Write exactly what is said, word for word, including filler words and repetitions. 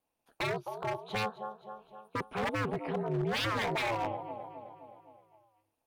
Old sculpture, you'll probably become a millionaire.